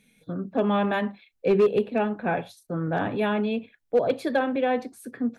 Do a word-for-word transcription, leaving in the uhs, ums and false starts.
tamamen e, bir ekran karşısında. Yani bu açıdan birazcık sıkıntılı